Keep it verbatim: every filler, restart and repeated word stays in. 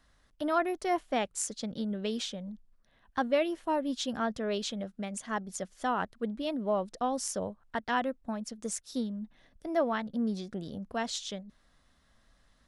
In order to effect such an innovation, a very far-reaching alteration of men's habits of thought would be involved also at other points of the scheme than the one immediately in question.